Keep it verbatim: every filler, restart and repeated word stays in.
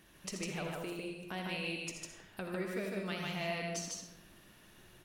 to be healthy. I need a roof over my head.